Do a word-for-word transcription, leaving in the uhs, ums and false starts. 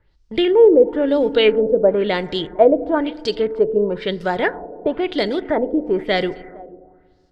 ఢిల్లీ మెట్రోలో ఉపయోగించబడేలాంటి electronic ticket checking machine ద్వారా టికెట్లను తనిఖీ చేశారు.